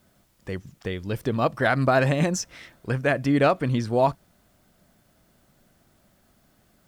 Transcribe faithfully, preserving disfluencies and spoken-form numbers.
They they lift him up, grab him by the hands, lift that dude up, and he's walking.